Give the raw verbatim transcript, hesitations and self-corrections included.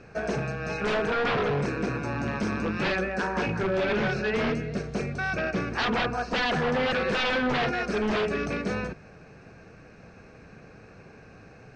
How much that little girl left to me.